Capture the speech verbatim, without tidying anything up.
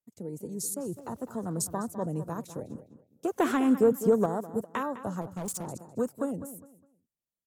Factories that use safe, ethical, and responsible manufacturing. Get the high-end goods you'll love without the high price tag with Quince.